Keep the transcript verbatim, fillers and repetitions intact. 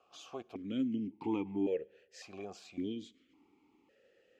se foi tornando um clamor silencioso